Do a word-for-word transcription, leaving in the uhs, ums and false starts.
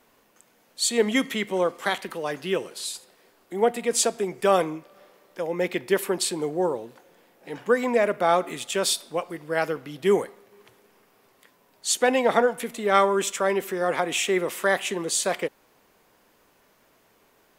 C M U people are practical idealists. We want to get something done that will make a difference in the world, and bringing that about is just what we'd rather be doing. Spending one hundred fifty hours trying to figure out how to shave a fraction of a second